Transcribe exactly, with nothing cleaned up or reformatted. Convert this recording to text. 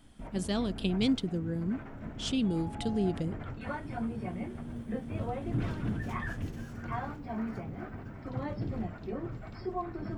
As Ella came into the room, she moved to leave it. 이번 정류장은 롯데 월드타운입니다. 다음 정류장은 동아초등학교 수봉도서